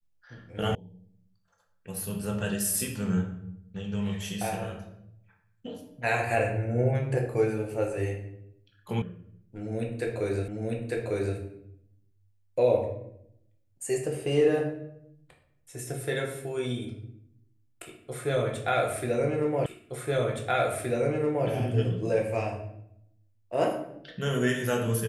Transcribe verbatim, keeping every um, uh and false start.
Não, passou desaparecido, né? Nem deu notícia, Ah, nada. ah, cara, muita coisa pra fazer. Como... Muita coisa, muita coisa. Ó, sexta-feira, sexta-feira eu fui. Eu fui aonde? Ah, eu fui lá na minha namorada. Eu fui aonde? Ah, eu fui lá na minha namorada levar. Hã? Não, eu dei risada de você.